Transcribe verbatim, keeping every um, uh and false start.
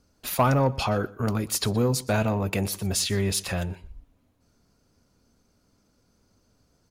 The final part relates to Will's battle against the Mysterious Ten.